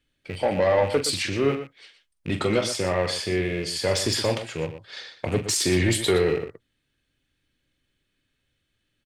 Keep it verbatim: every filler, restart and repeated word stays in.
Je comprends. Bah, en fait, si tu veux, l'e-commerce, c'est un- c'est, c'est assez simple, tu vois. En fait, c'est juste, euh,